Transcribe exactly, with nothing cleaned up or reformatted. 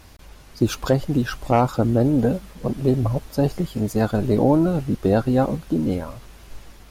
Sie sprechen die Sprache Mende und leben hauptsächlich in Sierra Leone, Liberia und Guinea.